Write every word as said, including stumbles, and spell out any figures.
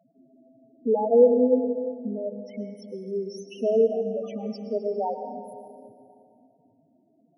Laterally moved teams were used carried on the transporter wagons.